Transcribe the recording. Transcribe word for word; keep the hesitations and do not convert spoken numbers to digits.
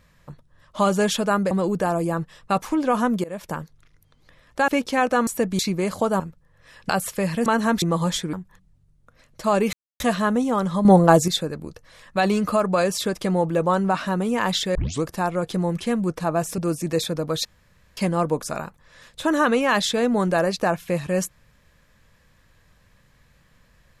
حاضر شدم به او درایم و پول را هم گرفتم. در فکر کردم است بیشیوه خودم. از فهرست من هم شیمه ها شروع. تاریخ همه آنها منقضی شده بود، ولی این کار باعث شد که مبلمان و همه اشیاء بزرگتر را که ممکن بود توسط دزدیده شده باشه کنار بگذارم، چون همه اشیاء مندرج در فهرست